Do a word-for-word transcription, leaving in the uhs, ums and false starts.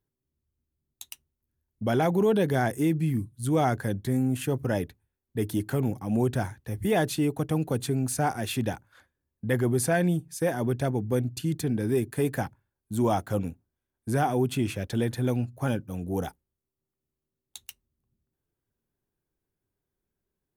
Balaguro daga A B U zuwa kantin Shoprite da ke Kano a mota tafiya ce kwatankwacin sa'a shida, daga bisani sai a bi ta babban titin da zai kai ka zuwa Kano, za a wuce shataletalen Kwanar Ɗangora.